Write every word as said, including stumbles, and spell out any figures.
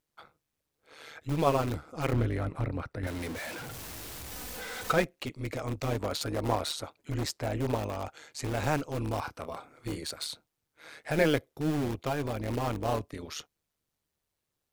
Jumalan armeliaan armahtajan nimeen. Kaikki, mikä on taivaassa ja maassa, ylistää Jumalaa, sillä hän on mahtava, viisas. Hänelle kuuluu taivaan ja maan valtius.